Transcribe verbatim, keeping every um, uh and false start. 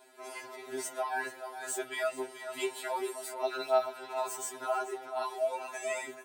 Recebendo vinte ônibus para a nossa cidade, a